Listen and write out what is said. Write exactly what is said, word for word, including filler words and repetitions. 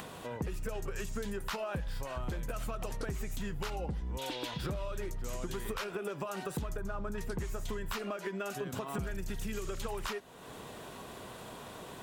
Ich glaube, ich bin hier falsch, denn das war doch Basics-Niveau. Jordi, du bist so irrelevant, dass man deinen Namen nicht vergisst, hast du ihn zehnmal genannt. Und trotzdem nenne ich dich Tilo, der Flow steht.